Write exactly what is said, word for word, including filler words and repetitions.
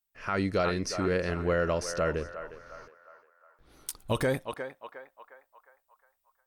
how you got into it and where it all started. Okay. Okay. Okay. Okay.